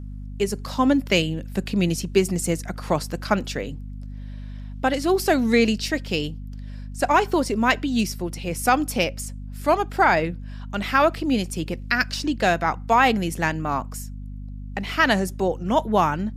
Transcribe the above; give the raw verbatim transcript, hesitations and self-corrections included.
is a common theme for community businesses across the country. But it's also really tricky. So I thought it might be useful to hear some tips from a pro on how a community can actually go about buying these landmarks. And Hannah has bought not one,